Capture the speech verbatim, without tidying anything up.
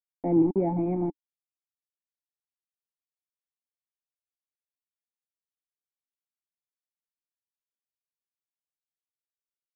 Talía, Gema.